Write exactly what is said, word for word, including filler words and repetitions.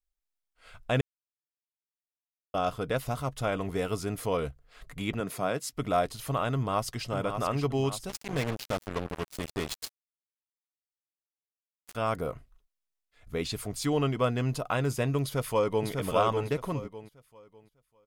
Eine Sprache der Fachabteilung wäre sinnvoll, gegebenenfalls begleitet von einem maßgeschneiderten Angebot, das die Mengenstaffelung berücksichtigt. Frage: Welche Funktionen übernimmt eine Sendungsverfolgung im Rahmen der Kunden?